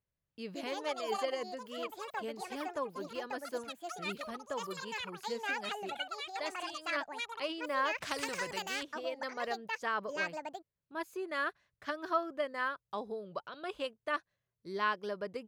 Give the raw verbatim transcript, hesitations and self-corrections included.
event manager ꯑꯗꯨꯒꯤ cancel ꯇꯧꯕꯒꯤ ꯑꯃꯁꯨꯡ ꯔꯤꯐꯟ ꯇꯧꯕꯒꯤ ꯊꯧꯁꯤꯜꯁꯤꯡ ꯑꯁꯤ ꯇꯁꯦꯡꯅ ꯑꯩꯅ ꯈꯜꯂꯨꯕꯗꯒꯤ ꯍꯦꯟꯅ ꯃꯔꯝ ꯆꯥꯕ ꯑꯣꯏ, ꯃꯁꯤꯅ ꯈꯪꯍꯧꯗꯅ ꯑꯍꯣꯡꯕ ꯑꯃꯍꯦꯛꯇ ꯂꯥꯛꯂꯕꯗ